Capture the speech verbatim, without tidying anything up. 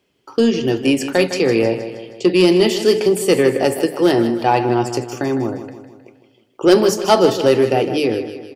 Inclusion of these criteria to be initially considered as the G L I M diagnostic framework. G L I M was published later that year,